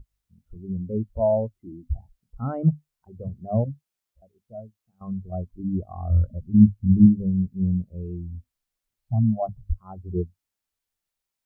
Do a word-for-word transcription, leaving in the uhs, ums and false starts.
Korean baseball to pass the time. I don't know, but it does sound like we are at least moving in a somewhat positive